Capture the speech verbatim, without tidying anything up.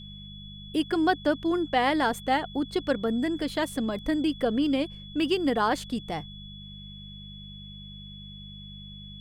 इक म्हत्तवपूर्ण पैह्ल आस्तै उच्च प्रबंधन कशा समर्थन दी कमी ने मिगी निराश कीता ऐ।